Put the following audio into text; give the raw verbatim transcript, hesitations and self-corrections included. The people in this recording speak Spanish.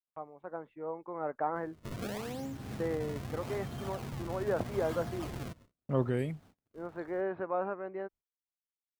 famosa canción con Arcángel, de, creo que es Tu no, tu no vive así, algo así. Ok. No sé qué se pasa pendiente.